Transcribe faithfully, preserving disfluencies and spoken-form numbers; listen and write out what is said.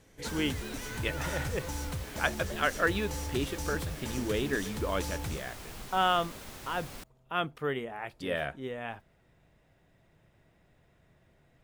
Next week. Yeah. I, I, are, are you a patient person? Can you wait, or you always have to be active? Um, I'm I'm pretty active. Yeah. Yeah.